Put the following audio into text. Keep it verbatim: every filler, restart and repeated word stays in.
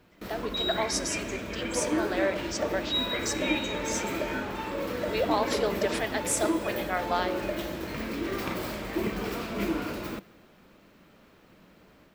That we can also see the deep similarities of our human experience. We all feel different at some point in our life.